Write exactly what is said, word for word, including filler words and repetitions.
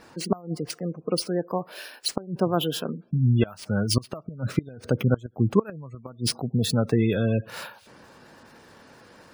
z małym dzieckiem, po prostu jako swoim towarzyszem. Jasne. Zostawmy na chwilę w takim razie kulturę i może bardziej skupmy się na tej